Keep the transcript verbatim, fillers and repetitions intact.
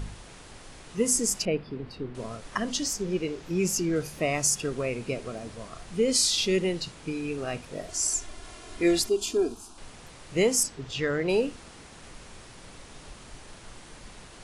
This is taking too long. I just need an easier, faster way to get what I want. This shouldn't be like this. Here's the truth. This journey